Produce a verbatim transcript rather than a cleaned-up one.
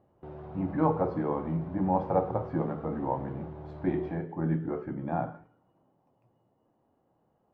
In più occasioni dimostra attrazione per gli uomini, specie quelli più effeminati.